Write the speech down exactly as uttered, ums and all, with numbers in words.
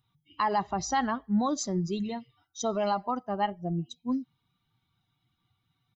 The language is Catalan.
A la façana, molt senzilla, s'obre la porta d'arc de mig punt.